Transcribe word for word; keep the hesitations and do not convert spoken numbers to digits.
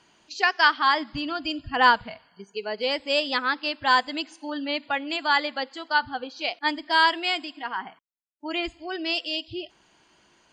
शिक्षा का हाल दिनों दिन खराब है, जिसकी वजह से यहाँ के प्राथमिक स्कूल में पढ़ने वाले बच्चों का भविष्य अंधकार में दिख रहा है। पूरे स्कूल में एक ही